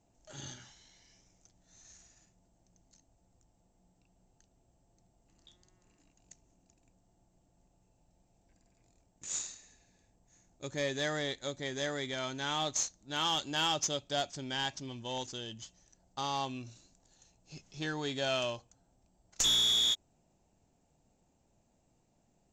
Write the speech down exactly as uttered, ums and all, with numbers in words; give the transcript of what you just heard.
Okay, there we okay, there we go. Now it's now now it's hooked up to maximum voltage. Um here we go.